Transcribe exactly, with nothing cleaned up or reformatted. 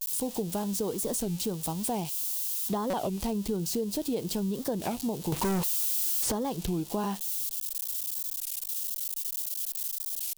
vô cùng vang dội giữa sầm trường vắng vẻ. Đó là âm thanh thường xuyên xuất hiện trong những cơn ác mộng của cô. Gió lạnh thổi qua,